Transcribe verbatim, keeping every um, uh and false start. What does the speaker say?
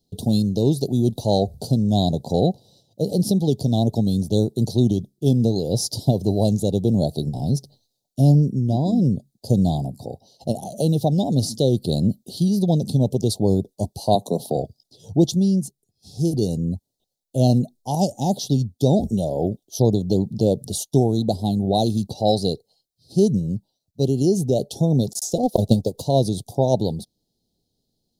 between those that we would call canonical, and, and simply canonical means they're included in the list of the ones that have been recognized, and non-canonical. And, and if I'm not mistaken, he's the one that came up with this word apocryphal, which means hidden. And I actually don't know sort of the, the, the story behind why he calls it hidden, but it is that term itself, I think, that causes problems.